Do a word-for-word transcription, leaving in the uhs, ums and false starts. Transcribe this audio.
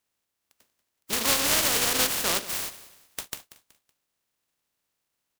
You go wear your yellow shirt?